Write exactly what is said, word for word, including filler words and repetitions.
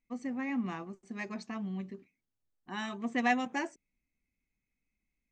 Você vai amar, você vai gostar muito. Ah, você vai voltar.